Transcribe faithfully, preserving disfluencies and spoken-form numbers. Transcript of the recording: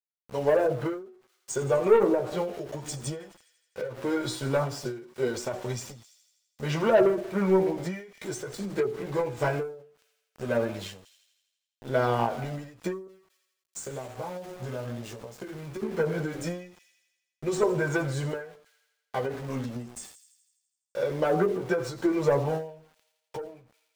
Donc voilà un peu, c'est dans nos relations au quotidien euh, que cela se, euh, s'apprécie. Mais je voulais aller plus loin pour dire que c'est une des plus grandes valeurs de la religion. La, l'humilité, c'est la base de la religion. Parce que l'humilité nous permet de dire, nous sommes des êtres humains avec nos limites. Euh, malgré peut-être ce que nous avons comme